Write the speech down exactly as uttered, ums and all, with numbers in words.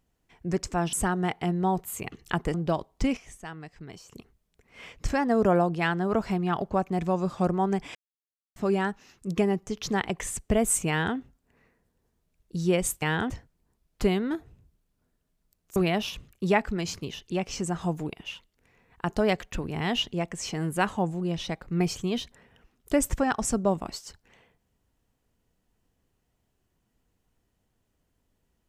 wytwarza same emocje, a te do tych samych myśli. Twoja neurologia, neurochemia, układ nerwowy, hormony, Twoja genetyczna ekspresja jest tym, co czujesz, jak myślisz, jak się zachowujesz. A to, jak czujesz, jak się zachowujesz, jak myślisz, to jest Twoja osobowość.